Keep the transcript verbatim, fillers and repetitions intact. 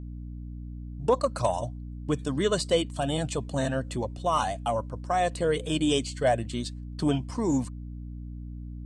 Book a call with the Real Estate Financial Planner to apply our proprietary A D H strategies to improve